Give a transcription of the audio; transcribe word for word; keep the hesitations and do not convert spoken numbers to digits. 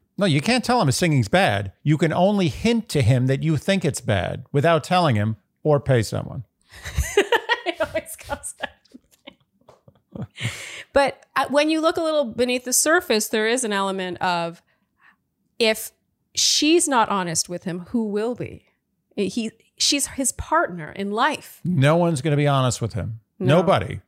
No, you can't tell him his singing's bad. You can only hint to him that you think it's bad without telling him, or pay someone. It always comes back. But when you look a little beneath the surface, there is an element of, if she's not honest with him, who will be? He, she's his partner in life. No one's going to be honest with him. No. Nobody.